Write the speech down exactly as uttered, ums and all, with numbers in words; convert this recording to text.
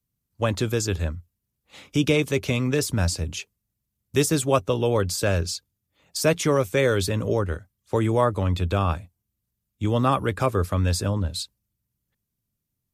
went to visit him. He gave the king this message: "This is what the Lord says. Set your affairs in order, for you are going to die. You will not recover from this illness."